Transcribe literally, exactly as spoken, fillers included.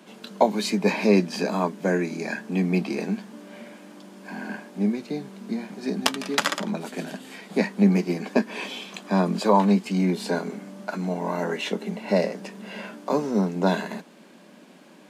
obviously the heads are very uh, Numidian. Uh, Numidian? Yeah, is it Numidian? What am I looking at? Yeah, Numidian. um, so I'll need to use um, a more Irish looking head. Other than that,